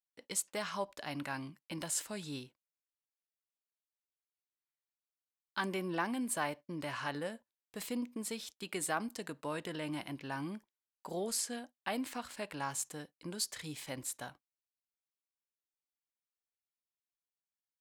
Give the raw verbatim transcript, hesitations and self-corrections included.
ist der Haupteingang in das Foyer. An den langen Seiten der Halle befinden sich die gesamte Gebäudelänge entlang große, einfach verglaste Industriefenster.